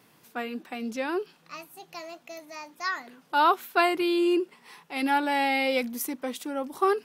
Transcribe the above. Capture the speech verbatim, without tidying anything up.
آفرین. پنجم آفرین. اینا یک دو سه پشتو رو بخون.